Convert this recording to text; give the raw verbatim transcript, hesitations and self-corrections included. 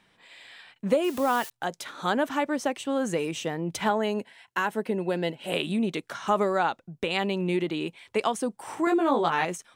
They brought a ton of hypersexualization, telling African women, hey, you need to cover up, banning nudity. They also criminalized